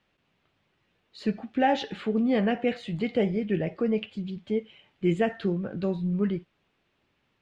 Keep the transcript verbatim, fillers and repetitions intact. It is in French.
Ce couplage fournit un aperçu détaillé de la connectivité des atomes dans une molécule.